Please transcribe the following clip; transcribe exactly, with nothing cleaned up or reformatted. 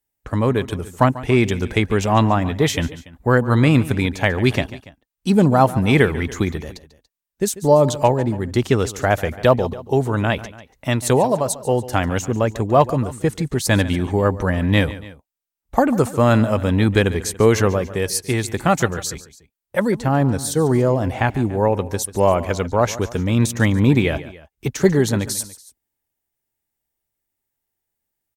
promoted to the front page of the paper's online edition, where it remained for the entire weekend. Even Ralph Nader retweeted it. This blog's already ridiculous traffic doubled overnight, and so all of us old-timers would like to welcome the fifty percent of you who are brand new. Part of the fun of a new bit of exposure like this is the controversy. Every time the surreal and happy world of this blog has a brush with the mainstream media, it triggers an ex-